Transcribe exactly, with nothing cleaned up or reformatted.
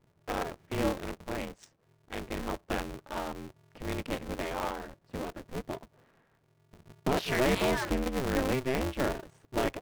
uh, feel in place and can help them um, communicate who they are to other people. But labels can be really dangerous. Like,